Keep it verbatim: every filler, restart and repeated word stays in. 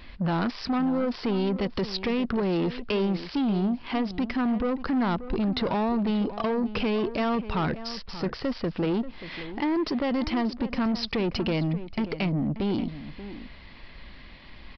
Thus, one will see that the straight wave A C has become broken up into all the O K L parts successively, and that it has become straight again at N B.